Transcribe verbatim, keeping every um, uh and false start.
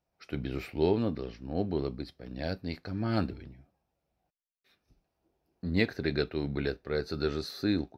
что, безусловно, должно было быть понятно их командованию. Некоторые готовы были отправиться даже в ссылку,